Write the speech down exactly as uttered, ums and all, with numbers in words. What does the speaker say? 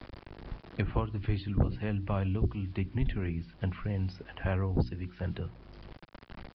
A further vigil was held by local dignitaries and friends at Harrow Civic Centre.